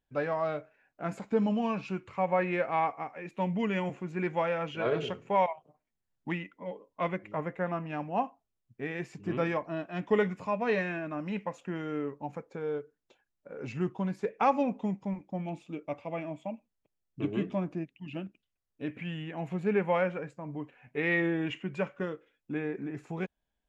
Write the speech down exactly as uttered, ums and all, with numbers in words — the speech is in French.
D'ailleurs, euh, à un certain moment, je travaillais à, à Istanbul et on faisait les voyages Ah à chaque oui. fois, oui, au- avec, avec un ami à moi. Et c'était Mhm. d'ailleurs un, un collègue de travail et un ami parce que, en fait, euh, euh, je le connaissais avant qu'on qu'on commence le- à travailler ensemble, depuis Mhm. qu'on était tout jeune. Et puis, on faisait les voyages à Istanbul. Et je peux te dire que les, les forêts